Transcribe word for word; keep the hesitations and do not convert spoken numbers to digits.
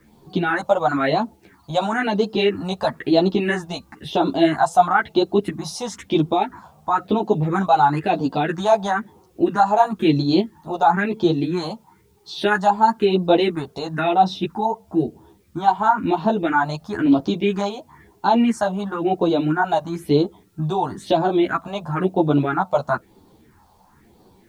किनारे पर बनवाया। यमुना नदी के निकट यानी कि नजदीक सम्राट के कुछ विशिष्ट कृपा पात्रों को भवन बनाने का अधिकार दिया गया। उदाहरण के लिए उदाहरण के लिए शाहजहां के बड़े बेटे दारा शिकोह को यहाँ महल बनाने की अनुमति दी गई। अन्य सभी लोगों को यमुना नदी से दूर शहर में अपने घरों को बनवाना पड़ता था।